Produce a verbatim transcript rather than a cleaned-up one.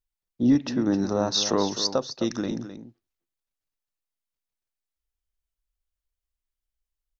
You two in the last row, stop giggling.